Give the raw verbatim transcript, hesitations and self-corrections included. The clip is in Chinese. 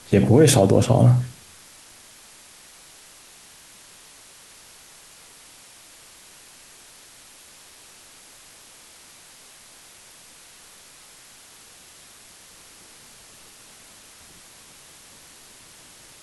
也不会少多少了。